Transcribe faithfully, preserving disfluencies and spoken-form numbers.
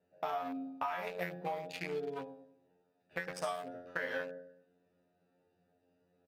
Um, I am going to kick us off with a prayer.